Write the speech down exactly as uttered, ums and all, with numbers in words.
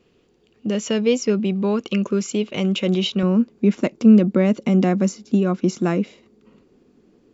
the service will be both inclusive and traditional reflecting the breadth and diversity of his life